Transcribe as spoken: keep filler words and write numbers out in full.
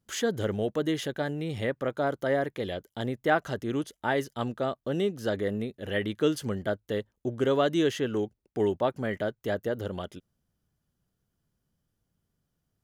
खुबश्या धर्मोपदेशकांनी हे प्रकार तयार केल्यात आनी त्याखातीरूच आयज आमकां अनेक जाग्यांनी रॅडिकल्स म्हणटात ते, उग्रवादी अशे लोक, पळोवपाक मेळटात त्या त्या धर्मांतले.